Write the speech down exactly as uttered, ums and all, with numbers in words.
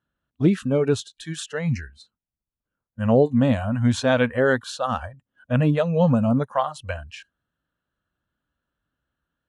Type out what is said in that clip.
Leif noticed two strangers, an old man who sat at Eric's side and a young woman on the crossbench.